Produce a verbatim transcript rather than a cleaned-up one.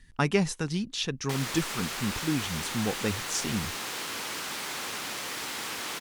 I guessed that each had drawn different conclusions from what they had seen.